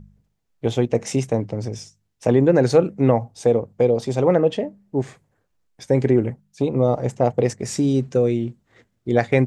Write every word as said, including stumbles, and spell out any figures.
Yo soy taxista, entonces, saliendo en el sol, no, cero. Pero si salgo en la noche, uff, está increíble, ¿sí? No, está fresquecito y, y la gente